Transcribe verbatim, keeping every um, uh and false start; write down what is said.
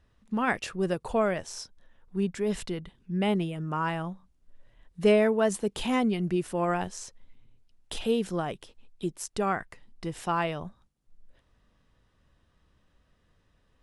March with a chorus, we drifted many a mile. There was the canyon before us, cave-like its dark defile.